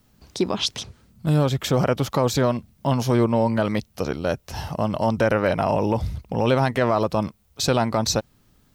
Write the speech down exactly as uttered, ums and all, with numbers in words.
kivasti. No joo, syksyharjoituskausi on, on sujunut ongelmitta sille, että on, on terveenä ollut. Mulla oli vähän keväällä ton selän kanssa